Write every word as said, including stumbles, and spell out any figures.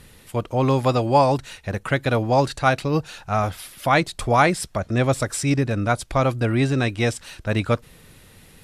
Fought all over the world, had a cricketer world title uh, fight twice, but never succeeded, and that's part of the reason, I guess, that he got